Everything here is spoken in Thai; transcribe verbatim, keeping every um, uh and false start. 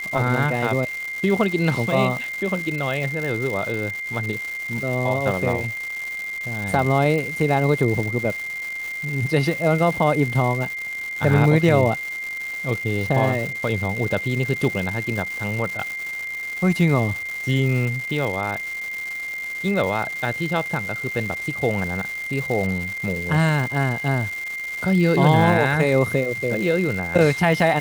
ออกกำลังกายด้วยพี่เป็นคนกินน้อยพี่เป็นคนกินน้อยไงก็เลยรู้สึกว่าเออมันดีพอสำหรับเราสามร้อยที่ร้านก็จูผมคือแบบมันก็พออิ่มท้องอ่ะแต่เป็นมื้อเดียวอ่ะโอเคใช่พออิ่มท้องอู้แต่พี่นี่คือจุกเลยนะถ้ากินแบบทั้งหมดอ่ะเฮ้ยจริงเหรอจริงพี่แบบว่ายิ่งแบบว่าที่ชอบสั่งก็คือเป็นแบบซี่โครงอันนั้นอะซี่โครงหมูอ่าอ่าอ่าก็เยอะอยู่นะโอเคโอเคโอเคก็เยอะอยู่นะเออใช่ใช่